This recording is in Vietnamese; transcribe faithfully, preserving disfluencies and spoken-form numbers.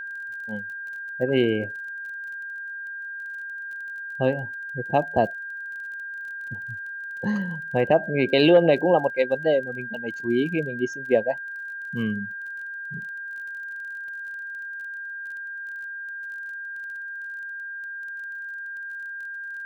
Ừ. Thế thì hơi hơi thấp thật. Hơi thấp vì cái lương này cũng là một cái vấn đề mà mình cần phải chú ý khi mình đi xin việc ấy. Ừ.